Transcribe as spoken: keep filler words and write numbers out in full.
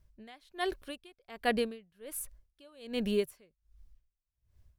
National cricket অ্যাকাডেমির dress কেউ এনে দিয়েছে।